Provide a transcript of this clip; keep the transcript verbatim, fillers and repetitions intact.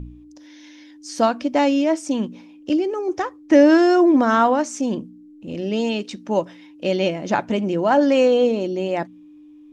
Só que daí, assim, ele não tá tão mal assim. Ele, tipo, ele já aprendeu a ler, ele